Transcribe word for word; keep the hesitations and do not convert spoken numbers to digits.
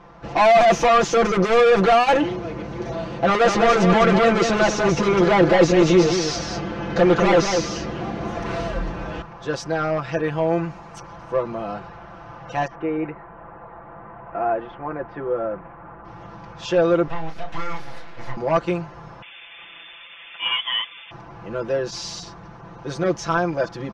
All have fallen short of the glory of God, and unless one is born again, they shall not see the kingdom of God. Guys, you need Jesus. Come to Christ. Just now headed home from uh, Cascade. I uh, just wanted to uh, share a little bit from walking. You know, there's there's no time left to be